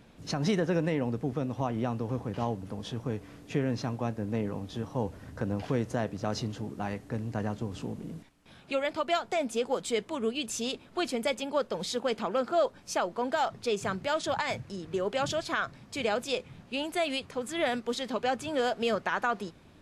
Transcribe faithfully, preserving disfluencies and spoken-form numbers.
详细的这个内容的部分的话，一样都会回到我们董事会确认相关的内容之后，可能会再比较清楚来跟大家做说明。有人投标，但结果却不如预期。味全在经过董事会讨论后，下午公告这项标售案以流标收场。据了解，原因在于投资人不是投标金额没有达到底。